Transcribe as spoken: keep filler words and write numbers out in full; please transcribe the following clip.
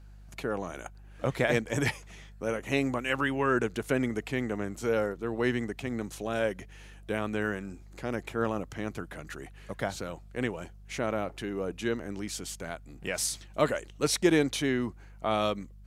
Carolina. Okay. And, and they, they like hang on every word of defending the kingdom, and they're, they're waving the kingdom flag down there in kind of Carolina Panther country. Okay. So anyway, shout out to uh, Jim and Lisa Staton. Yes. Okay, let's get into um,